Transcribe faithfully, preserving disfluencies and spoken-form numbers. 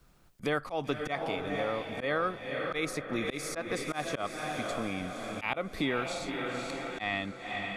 They're called The Decade, and they're, they're basically, they set this match up between Adam Pearce and